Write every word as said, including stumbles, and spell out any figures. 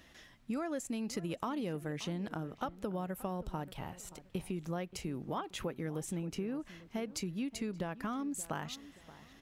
You're listening to the audio version of Up the Waterfall podcast. If you'd like to watch what you're listening to, head to youtube dot com slash